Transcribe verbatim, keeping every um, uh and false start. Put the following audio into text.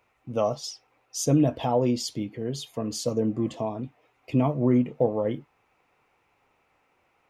Thus, some Nepali speakers from southern Bhutan cannot read or write.